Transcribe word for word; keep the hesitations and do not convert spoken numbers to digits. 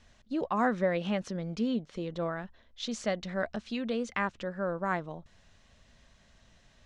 "You are very handsome indeed, Theodora," she said to her a few days after her arrival.